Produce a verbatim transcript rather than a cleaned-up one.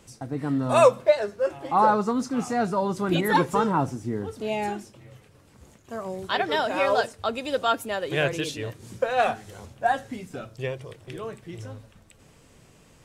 I think I'm the... Oh, Pez, that's pizza. Oh, I was almost going to say I was the oldest one pizza? here, but Funhouse is here. Yeah. They're old. I don't know. Here, look. I'll give you the box now that you yeah, already eaten it. Yeah, that's pizza. Yeah, totally. You don't like pizza?